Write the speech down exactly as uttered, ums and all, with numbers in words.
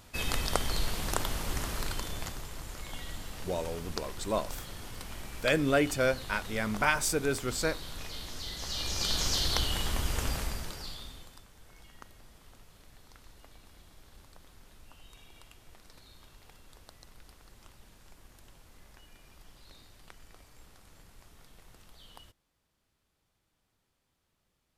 While all the blokes laugh. Then later, at the ambassador's reception...